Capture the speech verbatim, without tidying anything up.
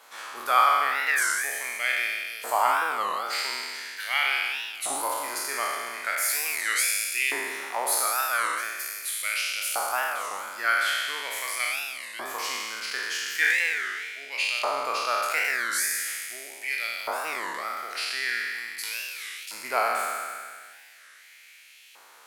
Und da haben wir jetzt Wochen bei Verhandlungen schon gerade in Bezug auf dieses Thema Kommunikation jüngsten Ideen ausgearbeitet. Zum Beispiel das Verhalten von jährlichen Bürgerversammlungen mit verschiedenen städtischen Vierteln, Oberstadt, Unterstadt, Kettens, wo wir dann auch an Bord stehen und äh, wieder eine